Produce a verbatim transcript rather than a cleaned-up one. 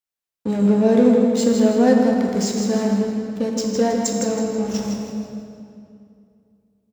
Я говорю, все, давай, папа, до свидания. Я тебя от тебя ухожу.